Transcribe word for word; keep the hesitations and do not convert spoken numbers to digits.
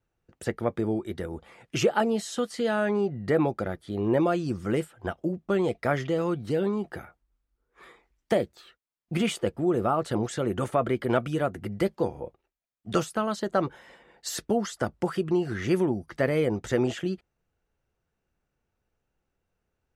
překvapivou ideu, že ani sociální demokrati nemají vliv na úplně každého dělníka. Teď, když jste kvůli válce museli do fabrik nabírat kdekoho, dostala se tam spousta pochybných živlů, které jen přemýšlí,